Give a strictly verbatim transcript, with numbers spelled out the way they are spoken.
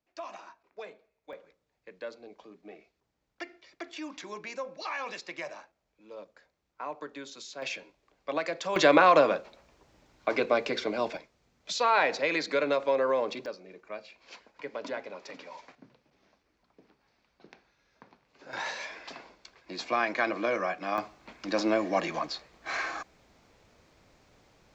Donna! Wait, wait, wait. It doesn't include me. But, but you two will be the wildest together. Look, I'll produce a session. But like I told you, I'm out of it. I'll get my kicks from helping. Besides, Haley's good enough on her own. She doesn't need a crutch. Get my jacket, I'll take you home. He's flying kind of low right now. He doesn't know what he wants.